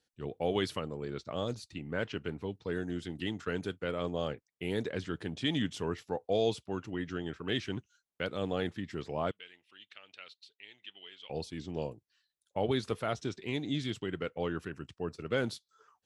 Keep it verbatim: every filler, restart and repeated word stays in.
You'll always find the latest odds, team matchup info, player news, and game trends at BetOnline. And as your continued source for all sports wagering information, BetOnline features live betting, free contests, and giveaways all season long. Always the fastest and easiest way to bet all your favorite sports and events.